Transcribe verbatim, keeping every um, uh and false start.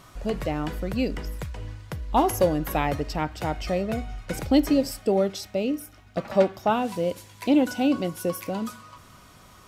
put down for use. Also inside the Chop Chop trailer is plenty of storage space, a coat closet, entertainment system,